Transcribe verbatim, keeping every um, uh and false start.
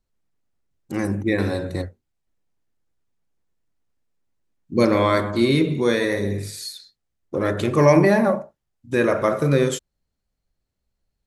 Entiendo, entiendo. Bueno, aquí pues, bueno, aquí en Colombia, de la parte donde yo